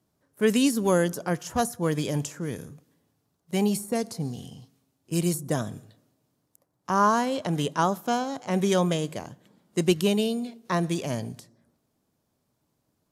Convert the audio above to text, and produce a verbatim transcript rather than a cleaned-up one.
For these words are trustworthy and true. Then he said to me, "It is done. I am the Alpha and the Omega, the beginning and the end.